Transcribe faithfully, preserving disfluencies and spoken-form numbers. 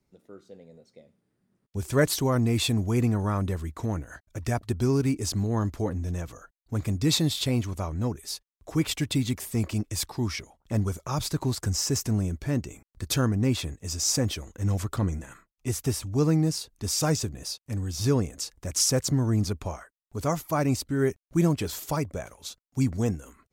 the first inning in this game. With threats to our nation waiting around every corner, adaptability is more important than ever. When conditions change without notice, quick strategic thinking is crucial. And with obstacles consistently impending, determination is essential in overcoming them. It's this willingness, decisiveness, and resilience that sets Marines apart. With our fighting spirit, we don't just fight battles, we win them.